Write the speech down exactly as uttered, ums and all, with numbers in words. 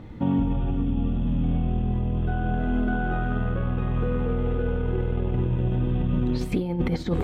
Siente su